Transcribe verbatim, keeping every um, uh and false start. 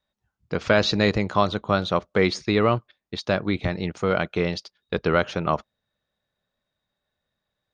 The fascinating consequence of Bayes' theorem is that we can infer against the direction of